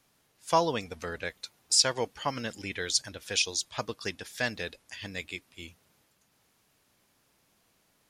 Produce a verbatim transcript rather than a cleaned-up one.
Following the verdict, several prominent leaders and officials publicly defended Hanegbi.